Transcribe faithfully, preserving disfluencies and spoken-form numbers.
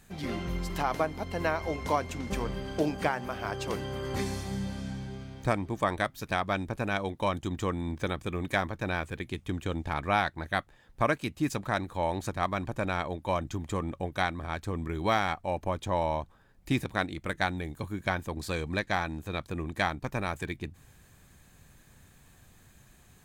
ยืนสถาบันพัฒนาองค์กรชุมชนองค์การมหาชนท่านผู้ฟังครับสถาบันพัฒนาองค์กรชุมชนสนับสนุนการพัฒนาเศรษฐกิจชุมชนฐานรากนะครับภารกิจที่สำคัญของสถาบันพัฒนาองค์กรชุมชนองค์การมหาชนหรือว่าอพช.ที่สำคัญอีกประการหนึ่งก็คือการส่งเสริมและการสนับสนุนการพัฒนาเศรษฐกิจ